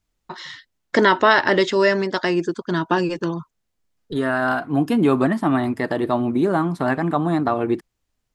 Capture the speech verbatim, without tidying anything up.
Kenapa ada cowok yang minta kayak gitu tuh kenapa gitu loh. Ya mungkin jawabannya sama yang kayak tadi kamu bilang, soalnya kan kamu yang tahu lebih